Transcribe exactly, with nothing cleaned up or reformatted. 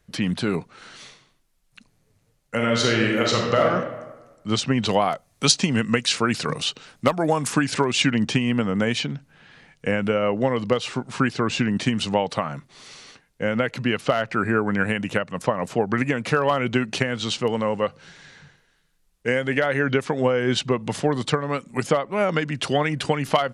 team too. And as a as a better, this means a lot. This team it makes free throws. Number one free throw shooting team in the nation, and uh, one of the best free throw shooting teams of all time. And that could be a factor here when you're handicapping the Final Four. But again, Carolina, Duke, Kansas, Villanova. And they got here different ways. But before the tournament, we thought, well, maybe twenty, twenty-five